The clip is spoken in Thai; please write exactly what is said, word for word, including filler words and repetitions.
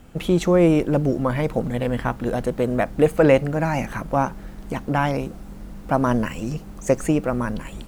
พี่ช่วยระบุมาให้ผมได้ไหมครับหรืออาจจะเป็นแบบ reference ก็ได้ครับว่าอยากได้ประมาณไหนเซ็กซี่ประมาณไหน